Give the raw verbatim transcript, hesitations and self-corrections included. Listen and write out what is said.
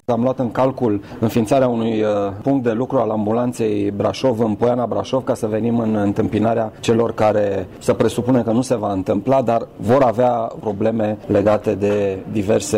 Am luat în calcul înființarea unui punct de lucru al ambulanței Brașov în Poiana Brașov ca să venim în întâmpinarea celor care să presupune că nu se va întâmpla, dar vor avea probleme legate de diverse